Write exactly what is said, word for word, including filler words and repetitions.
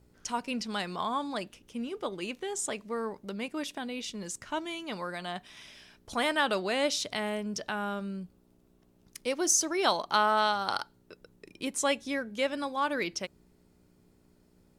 talking to my mom, like, can you believe this? Like, we're, the Make-A-Wish Foundation is coming and we're going to plan out a wish. And um, it was surreal. Uh, it's like you're given a lottery ticket.